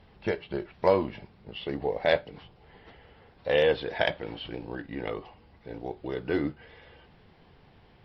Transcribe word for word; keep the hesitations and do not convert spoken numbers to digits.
catch the explosion and see what happens as it happens, and you know, and what we'll do